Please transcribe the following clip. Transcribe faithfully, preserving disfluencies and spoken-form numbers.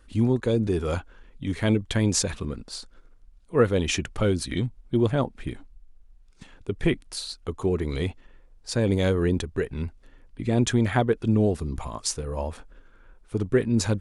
you will go thither, you can obtain settlements, or if any should oppose you, we will help you. The Picts, accordingly, sailing over into Britain, began to inhabit the northern parts thereof, for the Britons had